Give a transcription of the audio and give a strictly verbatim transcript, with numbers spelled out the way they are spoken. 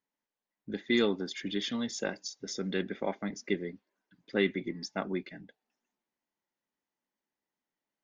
The field is traditionally set the Sunday before Thanksgiving and play begins that weekend.